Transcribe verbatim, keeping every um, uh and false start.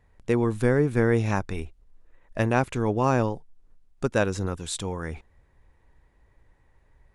They were very, very happy, and after a while, but that is another story.